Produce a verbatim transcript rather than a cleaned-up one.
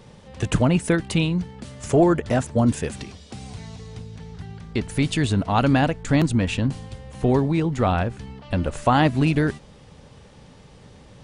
The twenty thirteen Ford F one fifty. It features an automatic transmission, four-wheel drive, and a five liter